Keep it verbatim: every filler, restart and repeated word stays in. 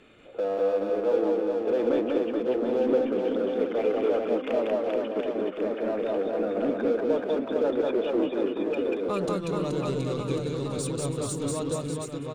Trei meciuri, două meciuri pe care le-a făcut la posibilitatea finală. Adică, poate să se și o zi. Antrenul ăla de din